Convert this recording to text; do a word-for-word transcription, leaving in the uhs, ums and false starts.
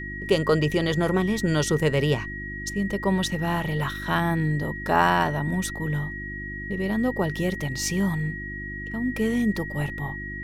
que en condiciones normales no sucedería. Siente cómo se va relajando cada músculo, liberando cualquier tensión que aún quede en tu cuerpo.